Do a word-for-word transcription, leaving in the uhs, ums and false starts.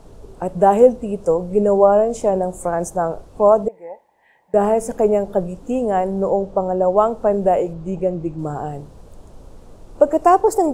At dahil dito, ginawaran siya ng France ng Croix de Guerre dahil sa kanyang kagitingan noong pangalawang pandaigdigang digmaan. Pagkatapos ng